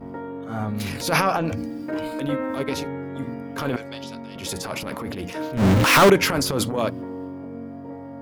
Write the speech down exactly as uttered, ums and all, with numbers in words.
Um, so how, and, and you, I guess you, you kind of mentioned that there, just to touch on that quickly. How do transfers work